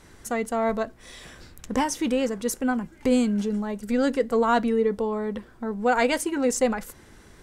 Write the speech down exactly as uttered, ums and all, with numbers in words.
sites are, but the past few days I've just been on a binge, and like if you look at the lobby leaderboard, or what I guess you could say my